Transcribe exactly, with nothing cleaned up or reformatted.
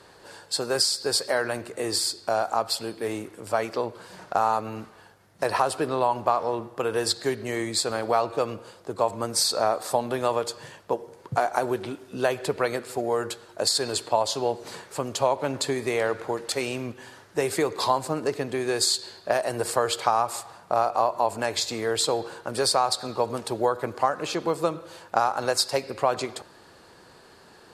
So this, this Airlink is uh, absolutely vital. Um, it has been a long battle, but it is good news, and I welcome the government's uh, funding of it. But I, I would like to bring it forward as soon as possible. From talking to the airport team, they feel confident they can do this uh, in the first half uh, of next year. So I'm just asking government to work in partnership with them, uh, and let's take the project